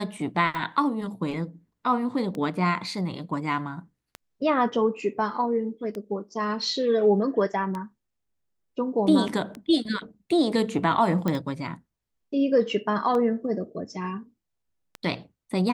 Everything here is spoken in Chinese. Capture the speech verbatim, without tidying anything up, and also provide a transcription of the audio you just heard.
举办奥运会的奥运会的国家是哪个国家吗？亚洲举办奥运会的国家是我们国家吗？中国吗？第一个，第一个，第一个举办奥运会的国家，第一个举办奥运会的国家，对，在亚